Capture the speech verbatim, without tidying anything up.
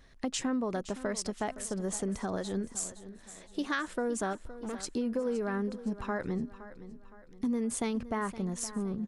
I trembled at the first effects of this intelligence. He half rose up, looked eagerly around the apartment, and then sank back in a swoon.